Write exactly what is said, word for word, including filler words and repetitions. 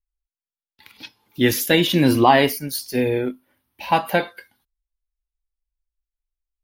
The station is licensed to Pathak.